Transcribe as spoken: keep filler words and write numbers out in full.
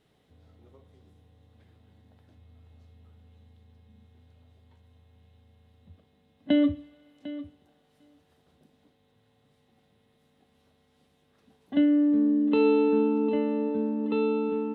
Une reprise.